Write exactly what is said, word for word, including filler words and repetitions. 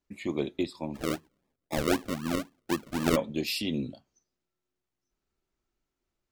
culturel étranger en République populaire de Chine.